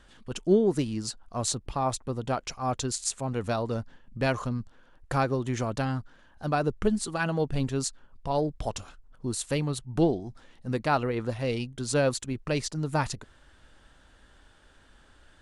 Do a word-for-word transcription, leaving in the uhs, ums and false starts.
but all these are surpassed by the Dutch artists van der Velde, Berchem, Karel Dujardin, and by the prince of animal painters, Paul Potter, whose famous bull in the Gallery of The Hague deserves to be placed in the Vatican.